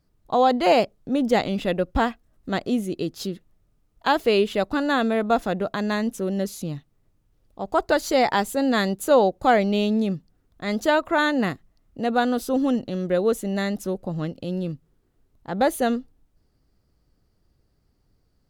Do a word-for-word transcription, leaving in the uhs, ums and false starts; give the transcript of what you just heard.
Ɔwɔ dɛ migya nhwɛdo pa ma Easy akyir. Afei hwɛ kwan a mereba fa do anantew na sua. Ɔkɔtɔ hyɛɛ ase nantew kɔr n'enyim. Ankyɛ koraa na ne ba no so hun mbrɛ wosi nantew kɔ hɔn enyim. Abasɛm